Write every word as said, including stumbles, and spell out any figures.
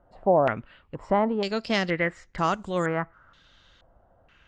Forum with San Diego candidates Todd Gloria